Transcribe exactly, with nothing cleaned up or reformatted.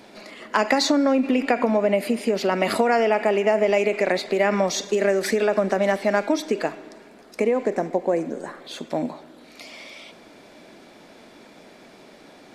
¿Acaso no implica como beneficios la mejora de la calidad del aire que respiramos y reducir la contaminación acústica? Creo que tampoco hay duda, supongo.